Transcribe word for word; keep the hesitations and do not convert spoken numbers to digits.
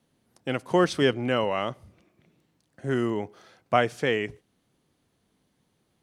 And of course, we have Noah, who, by faith,